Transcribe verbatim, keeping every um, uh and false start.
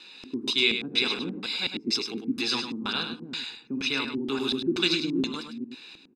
Pierre, Pierre, des enfants malades, Pierre Bourdeau, président des